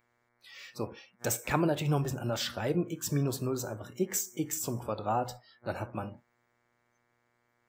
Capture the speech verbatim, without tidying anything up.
So, das kann man natürlich noch ein bisschen anders schreiben. X minus null ist einfach x, x zum Quadrat, dann hat man